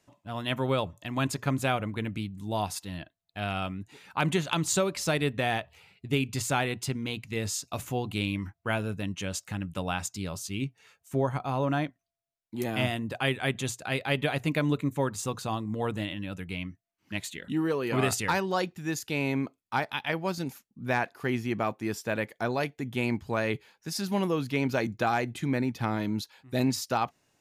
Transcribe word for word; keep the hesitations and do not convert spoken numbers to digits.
I never will. And once it comes out, I'm going to be lost in it. Um, I'm just, I'm so excited that they decided to make this a full game rather than just kind of the last D L C for Hollow Knight. Yeah. And I, I just, I, I, I think I'm looking forward to Silksong more than any other game next year. You really are. Or this year. I liked this game. I, I wasn't that crazy about the aesthetic. I liked the gameplay. This is one of those games I died too many times, mm-hmm. then stopped